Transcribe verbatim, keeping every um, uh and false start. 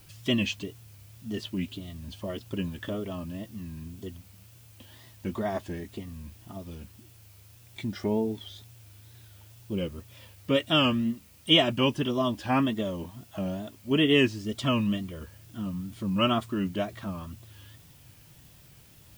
finished it this weekend as far as putting the coat on it and the, the graphic and all the controls, whatever. But um, yeah, I built it a long time ago. Uh, what it is is a tone mender um, from runoff groove dot com.